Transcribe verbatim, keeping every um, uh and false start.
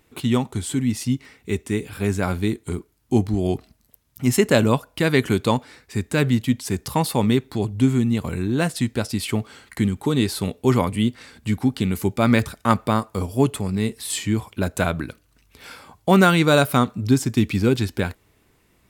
client que celui-ci était réservé euh, au bourreau. Et c'est alors qu'avec le temps, cette habitude s'est transformée pour devenir la superstition que nous connaissons aujourd'hui, du coup qu'il ne faut pas mettre un pain retourné sur la table. On arrive à la fin de cet épisode, j'espère